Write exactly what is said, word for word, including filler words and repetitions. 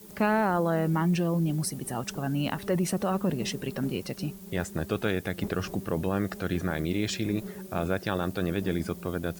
ale manžel nemusí byť zaočkovaný a vtedy sa to ako rieši pri tom dieťati? Jasné, toto je taký trošku problém, ktorý sme aj my riešili a zatiaľ nám to nevedeli zodpovedať